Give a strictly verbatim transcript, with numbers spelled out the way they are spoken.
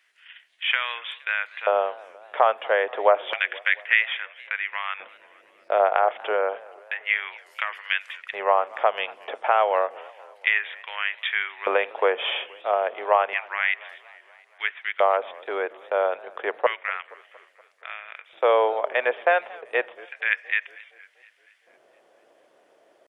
shows that, um, contrary to Western expectations, that Iran, uh, after the new government in Iran coming to power, is going to relinquish uh, Iranian rights with regards to its uh, nuclear program. Uh, so, in a sense, it's, it's